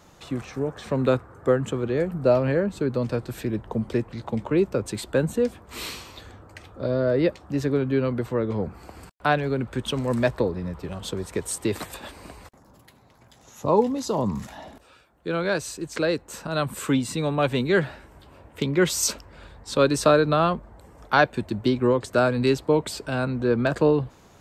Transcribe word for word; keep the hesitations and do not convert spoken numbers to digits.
huge rocks from that bunch over there down here, so we don't have to fill it complete with concrete. That's expensive. Uh, yeah, these I'm gonna do now before I go home. And we're gonna put some more metal in it, you know, so it gets stiff. Foam is on. You know guys, it's late and I'm freezing on my finger fingers. So I decided now I put the big rocks down in this box and the metal